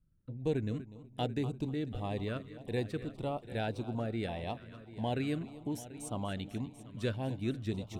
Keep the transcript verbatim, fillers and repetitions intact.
അക്ബറിനും അദ്ദേഹത്തിന്റെ ഭാര്യ രജപുത്ര രാജകുമാരിയായ മറിയം ഉസ് സമാനിക്കും ജഹാംഗീർ ജനിച്ചു.